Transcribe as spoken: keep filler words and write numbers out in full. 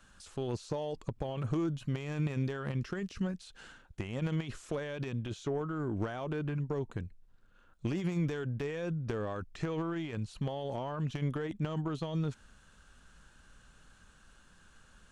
full assault upon Hood's men in their entrenchments, the enemy fled in disorder, routed and broken. Leaving their dead, their artillery and small arms in great numbers on the